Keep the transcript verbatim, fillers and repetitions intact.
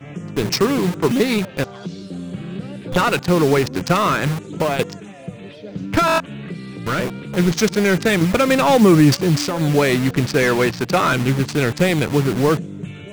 It's been true for me. Not a total waste of time, but cut, right? It was just an entertainment. But I mean, all movies in some way you can say are a waste of time. If it's entertainment, was it worth